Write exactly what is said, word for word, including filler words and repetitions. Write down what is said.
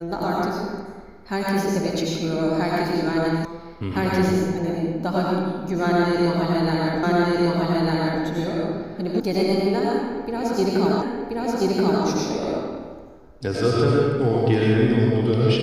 artık herkes eve çıkıyor, herkes güvenli, herkes hani daha güvenli mahalleler, güvenli mahalleler oturuyor. Hani bu gelenekler biraz geri kaldı, biraz geri kalmış oluyor. Ya zaten o geleneğin olduğu dönem